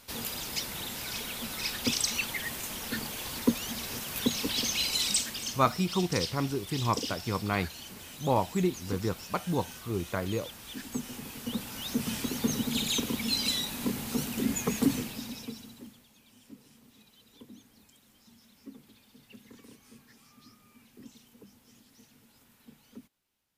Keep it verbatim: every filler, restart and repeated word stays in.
Và khi không thể tham dự phiên họp tại kỳ họp này, bỏ quy định về việc bắt buộc gửi tài liệu.